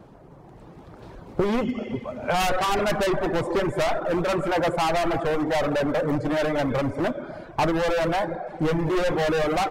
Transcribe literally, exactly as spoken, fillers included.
ഈ കാണുന്ന type questions എൻട്രൻസിലൊക്കെ സാധാരണ ചോദിക്കാറുണ്ട്, എഞ്ചിനീയറിംഗ് എൻട്രൻസിന്. അതുപോലെ തന്നെ എൻ ഡി എ പോലെയുള്ള